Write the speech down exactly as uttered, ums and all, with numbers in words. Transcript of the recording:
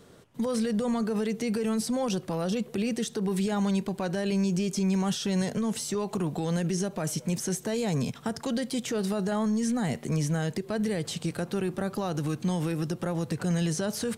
Возле дома, говорит Игорь, он сможет положить плиты, чтобы в яму не попадали ни дети, ни машины, но всю округу он обезопасить не в состоянии. Откуда течет вода, он не знает. Не знают и подрядчики, которые прокладывают новые водопровод и канализацию в